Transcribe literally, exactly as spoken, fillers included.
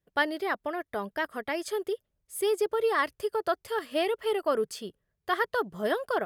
କମ୍ପାନୀରେ ଆପଣ ଟଙ୍କା ଖଟାଇଛନ୍ତି, ସେ ଯେପରି ଆର୍ଥିକ ତଥ୍ୟ ହେରଫେର କରୁଛି, ତାହା ତ ଭୟଙ୍କର।